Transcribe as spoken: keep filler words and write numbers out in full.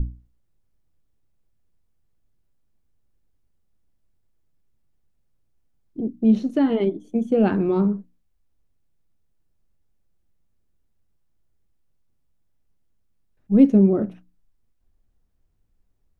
你你是在新西兰吗？我也在墨尔本。